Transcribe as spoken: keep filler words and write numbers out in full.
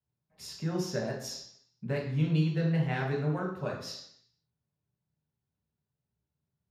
skill sets that you need them to have in the workplace.